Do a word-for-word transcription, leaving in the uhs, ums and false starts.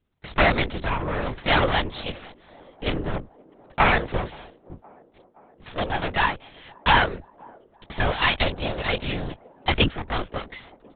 experimented on were the L-Line chief in the arms of another guy. Um, so I, I do, I do, I think for both books,